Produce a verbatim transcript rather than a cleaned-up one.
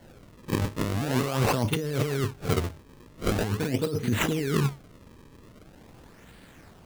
Jean-Pierre,